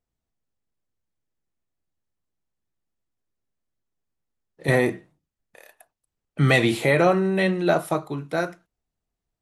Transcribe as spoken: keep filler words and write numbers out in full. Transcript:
Eh, Me dijeron en la facultad